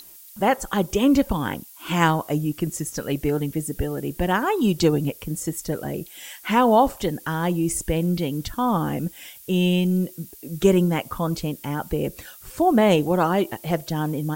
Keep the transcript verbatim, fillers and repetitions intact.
That's identifying how are you consistently building visibility, but are you doing it consistently? How often are you spending time in getting that content out there? For me, what I have done in my